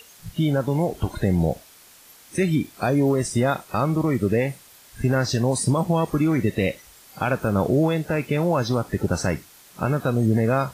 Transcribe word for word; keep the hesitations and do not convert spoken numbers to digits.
T などの特典も。ぜひ iOS や Android でフィナンシェのスマホアプリを入れて新たな応援体験を味わってください。あなたの夢が